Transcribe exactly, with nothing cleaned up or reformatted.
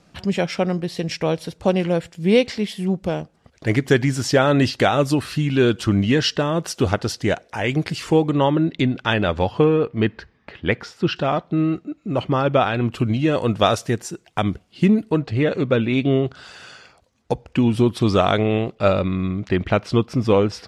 Macht mich auch schon ein bisschen stolz. Das Pony läuft wirklich super. Dann gibt es ja dieses Jahr nicht gar so viele Turnierstarts. Du hattest dir eigentlich vorgenommen, in einer Woche mit Klecks zu starten, nochmal bei einem Turnier, und warst jetzt am Hin und Her überlegen, ob du sozusagen ähm, den Platz nutzen sollst,